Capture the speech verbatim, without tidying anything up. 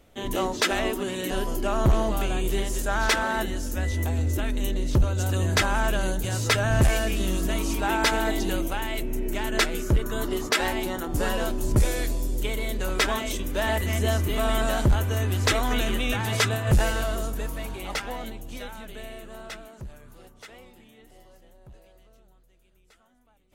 Don't play with it, don't be dishonest. Still not understanding, slide you. Gotta be sick of this back in a better skirt. Get in the right, you bad as ever. Don't let me just let up. I wanna give you better.